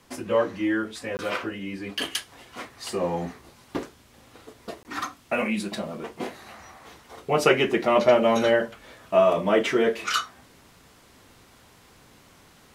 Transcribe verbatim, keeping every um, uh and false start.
It's a dark gear, stands out pretty easy, so I don't use a ton of it. Once I get the compound on there, uh, my trick